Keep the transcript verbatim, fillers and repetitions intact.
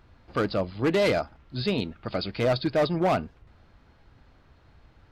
Efforts of Ridea, Zine, Professor Chaos two thousand one.